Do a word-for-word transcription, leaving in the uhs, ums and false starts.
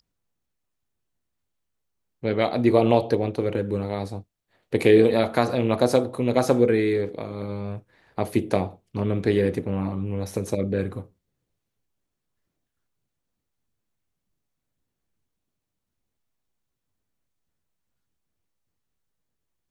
Poi, dico a notte quanto verrebbe una casa. Perché io a casa, una casa, una casa vorrei eh, affittare, non non pagare tipo una, una stanza d'albergo.